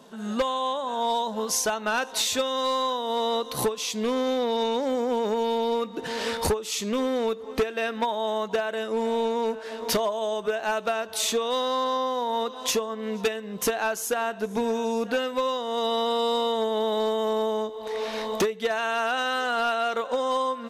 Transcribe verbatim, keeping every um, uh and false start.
الله صمد شد خوشنود خوشنود دل مادر او تا به ابد شد، چون بنت اسد بوده و دگر عمر